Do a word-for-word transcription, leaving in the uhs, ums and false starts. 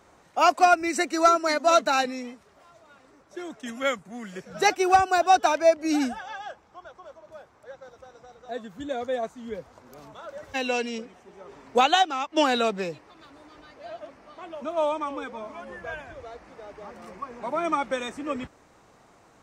Ọkọ mi ṣé kí wá mú ẹ bọ́ta ni. Ṣé o kì í wẹ̀ búlẹ̀? Jẹ́ kí wá mú ẹ bọ́ta baby. Ẹ jì fílẹ̀ ọbẹ̀ yà sí you ẹ. Ẹ lọ ni. Wàláì máa pọ́n ẹ lọ bẹ̀. No, wọ́n máa mú ẹ bọ̀. Bàbá yẹn máa bẹ̀rẹ̀ sínú mi.